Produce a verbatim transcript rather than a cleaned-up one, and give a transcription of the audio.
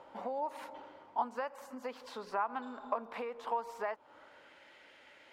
Hof und setzten sich zusammen, und Petrus setzte